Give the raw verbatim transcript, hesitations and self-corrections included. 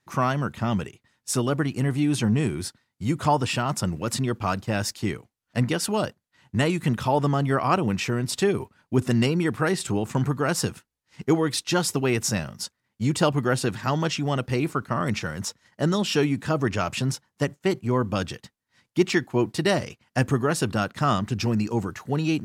Crime or comedy, celebrity interviews or news, you call the shots on what's in your podcast queue. And guess what? Now you can call them on your auto insurance too, with the Name Your Price tool from Progressive. It works just the way it sounds. You tell Progressive how much you want to pay for car insurance, and they'll show you coverage options that fit your budget. Get your quote today at progressive dot com to join the over twenty-eight